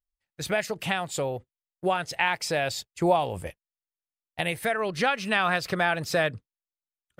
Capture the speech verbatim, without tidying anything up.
The special counsel wants access to all of it. And a federal judge now has come out and said,